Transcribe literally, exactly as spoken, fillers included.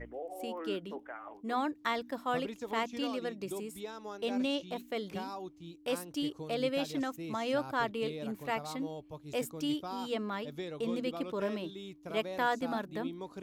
C K D, non alcoholic fatty liver disease, N A F L D, S T elevation of myocardial infarction, S T E M I എന്നിവയ്ക്ക് പുറമെ രക്താതിമർദ്ദം,